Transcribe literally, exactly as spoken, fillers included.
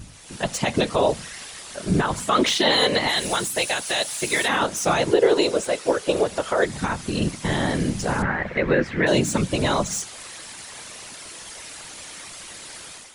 a technical malfunction, and once they got that figured out, so I literally was like working with the hard copy, and uh, it was really something else.